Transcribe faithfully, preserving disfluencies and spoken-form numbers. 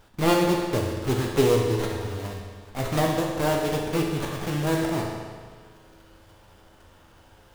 Manifestation to the field of this as members gradually taking something more time.